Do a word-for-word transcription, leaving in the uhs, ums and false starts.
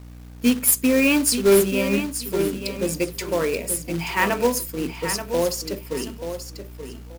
The experienced Rhodian fleet was victorious, and Hannibal's fleet was forced to flee.